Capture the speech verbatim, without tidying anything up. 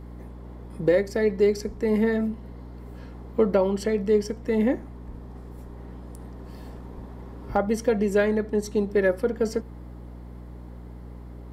Back side देख सकते हैं और डाउन साइड देख सकते हैं। आप इसका डिज़ाइन अपनी स्क्रीन पे रेफर कर सकते हैं।